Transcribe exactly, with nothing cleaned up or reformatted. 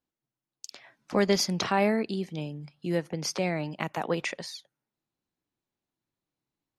For this entire evening you have been staring at that waitress.